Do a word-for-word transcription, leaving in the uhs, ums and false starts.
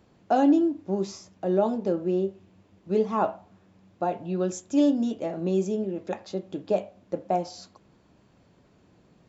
Earning boosts along the way will help, but you will still need an amazing reflection to get the best score.